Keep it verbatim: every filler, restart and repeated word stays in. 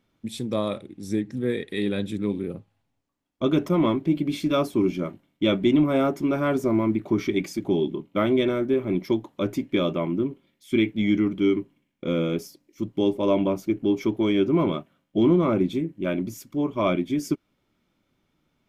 için daha zevkli ve eğlenceli oluyor. Aga tamam. Peki bir şey daha soracağım. Ya benim hayatımda her zaman bir koşu eksik oldu. Ben genelde hani çok atik bir adamdım. Sürekli yürürdüm. Ee, s- futbol falan, basketbol çok oynadım ama onun harici yani bir spor harici